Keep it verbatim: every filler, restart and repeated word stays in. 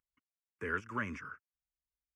There's Granger.